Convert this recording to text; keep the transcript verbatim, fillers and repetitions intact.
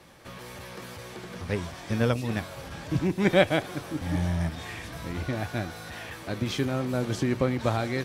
Okay, yan na lang muna. Yan. Ayan. Additional na gusto niyo pang ibahagi?